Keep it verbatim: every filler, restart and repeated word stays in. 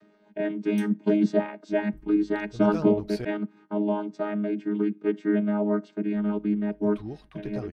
And Dan, please act, Zach, please act, so both of him, a long-time Major League pitcher and now works for the M L B Network. Autour, tout est carré.